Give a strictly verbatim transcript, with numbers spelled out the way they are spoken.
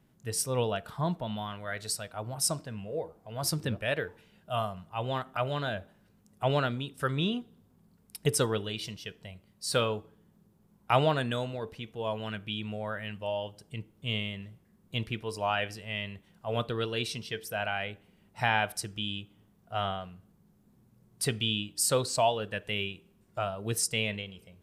this little like hump I'm on where I just like, I want something more. I want something yeah. better. Um, I want, I want to, I want to meet, for me, it's a relationship thing. So I want to know more people. I want to be more involved in, in, in people's lives. And I want the relationships that I have to be, um, to be so solid that they, uh, withstand anything.